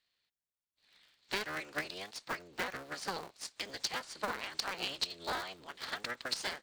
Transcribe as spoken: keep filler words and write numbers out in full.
Better ingredients bring better results in the tests of our anti-aging line one hundred percent